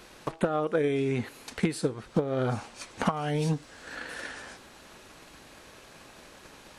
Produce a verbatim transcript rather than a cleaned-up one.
Chopped out a piece of uh, pine